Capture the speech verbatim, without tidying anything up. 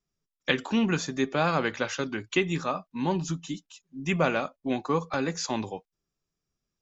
Elle comble ses départs avec l'achat de Khedira, Mandzukic, Dybala ou encore Alex Sandro.